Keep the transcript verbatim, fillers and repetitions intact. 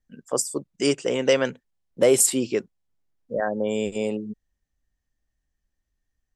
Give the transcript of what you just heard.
الفاست فود دي تلاقيني دايما دايس فيه كده يعني.